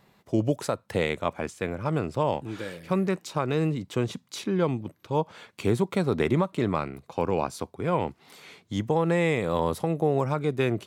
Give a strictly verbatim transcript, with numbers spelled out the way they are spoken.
보복 사태가 발생을 하면서 네. 현대차는 이천십칠 년부터 계속해서 내리막길만 걸어왔었고요. 이번에 어, 성공을 하게 된